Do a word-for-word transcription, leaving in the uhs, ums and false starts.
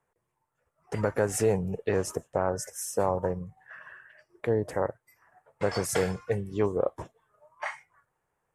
The magazine is the best-selling Gator magazine in Europe.